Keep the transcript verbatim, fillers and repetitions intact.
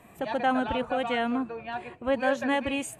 куда мы приходим, вы должны обрести